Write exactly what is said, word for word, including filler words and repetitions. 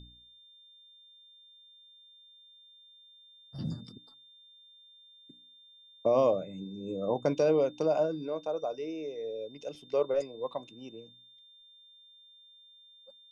اه يعني هو كان طلع طلع قال ان هو اتعرض عليه مئة ألف دولار، باين رقم كبير يعني.